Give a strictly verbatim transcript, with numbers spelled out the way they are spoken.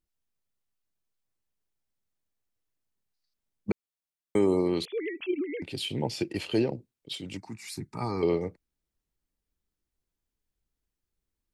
Heu, questionnement, c'est effrayant parce que du coup, tu sais pas, heu